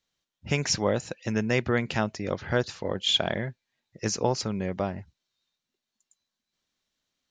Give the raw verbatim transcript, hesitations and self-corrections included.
Hinxworth, in the neighbouring county of Hertfordshire, is also nearby.